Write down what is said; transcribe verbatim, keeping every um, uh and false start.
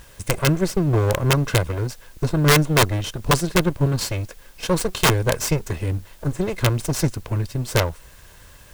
As the unwritten law among travellers that a man's luggage deposited upon a seat shall secure that seat to him until he comes to sit upon it himself.